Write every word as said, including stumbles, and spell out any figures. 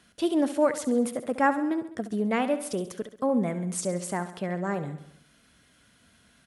Taking the forts means that the government of the United States would own them instead of South Carolina.